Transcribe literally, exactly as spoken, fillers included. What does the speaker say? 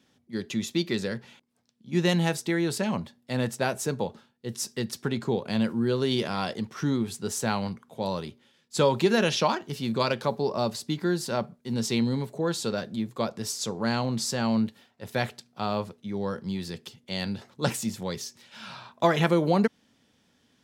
your two speakers there, you then have stereo sound. And it's that simple. It's it's pretty cool, and it really uh, improves the sound quality. So give that a shot if you've got a couple of speakers uh, in the same room, of course, so that you've got this surround sound effect of your music and Lexi's voice. All right, have a wonderful